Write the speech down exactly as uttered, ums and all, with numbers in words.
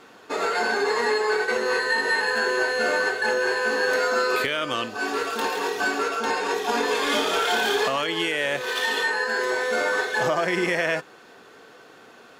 Come on. Oh yeah. Oh yeah.